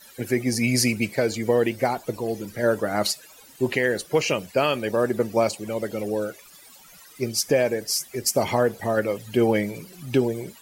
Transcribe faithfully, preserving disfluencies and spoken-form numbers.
Config is easy because you've already got the golden paragraphs. Who cares? Push them. Done. They've already been blessed. We know they're going to work. Instead, it's it's the hard part of doing doing